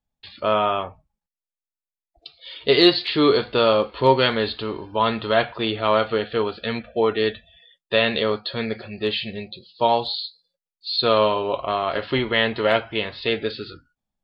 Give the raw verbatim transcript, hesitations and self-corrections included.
uh, it is true if the program is to run directly. However, if it was imported, then it will turn the condition into false. So uh, if we ran directly and say this is